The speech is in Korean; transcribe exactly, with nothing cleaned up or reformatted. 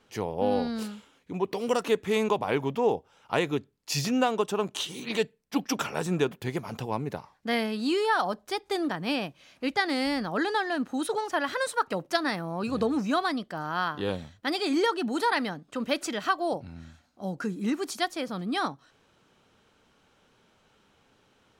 음. 뭐 동그랗게 패인 거 말고도 아예 그 지진 난 것처럼 길게 쭉쭉 갈라진 데도 되게 많다고 합니다. 네, 이유야 어쨌든 간에 일단은 얼른 얼른 보수공사를 하는 수밖에 없잖아요. 이거 네. 너무 위험하니까. 예. 만약에 인력이 모자라면 좀 배치를 하고 음. 어, 그 일부 지자체에서는요.